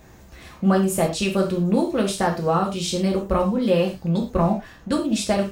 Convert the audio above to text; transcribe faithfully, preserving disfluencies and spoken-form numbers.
Uma iniciativa do Núcleo Estadual de Gênero Pró Mulher, NUPROM, do Ministério